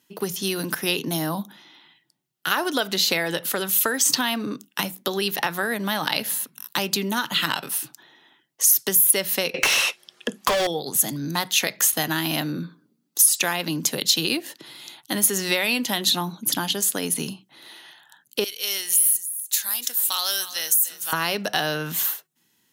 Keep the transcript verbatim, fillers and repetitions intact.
with you and create new. I would love to share that for the first time, I believe ever in my life, I do not have specific goals and metrics that I am striving to achieve. And this is very intentional. It's not just lazy. It is trying to follow this vibe of